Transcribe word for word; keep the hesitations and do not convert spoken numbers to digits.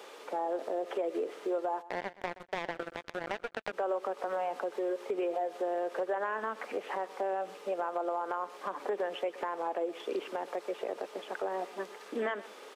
kell kiegészülve dalokat, amelyek az ő szívéhez közel állnak, és hát nyilvánvalóan a, a közönség számára is ismertek és érdekesek lehetnek. Nem